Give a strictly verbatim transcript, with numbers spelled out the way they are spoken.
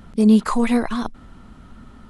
Then he caught her up.